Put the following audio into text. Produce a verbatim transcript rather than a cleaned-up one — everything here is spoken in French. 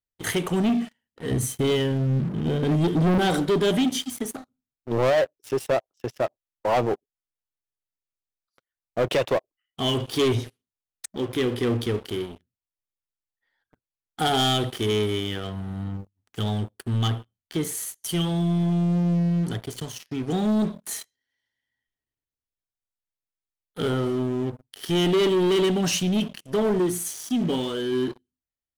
très connu. Euh, c'est euh, Leonardo da Vinci, c'est ça? Ouais, c'est ça, c'est ça. Bravo. Ok, à toi. Ok, ok, ok, ok, ok. Ah, ok. euh, donc, ma question, la question suivante. Euh, quel est l'élément chimique dans le symbole